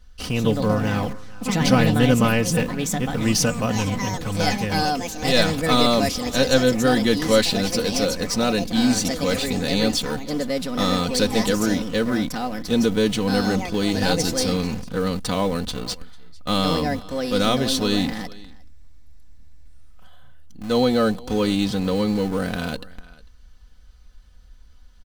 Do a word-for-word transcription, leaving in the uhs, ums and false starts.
candle burnout, try, try and minimize it, hit the reset button and, and come back in. Um, yeah, a very um, good question. a, a very good question. It's a, it's a it's not an easy question to answer because uh, I think every every individual and every employee has its own their own tolerances. Um, but obviously, knowing our employees and knowing where we're at,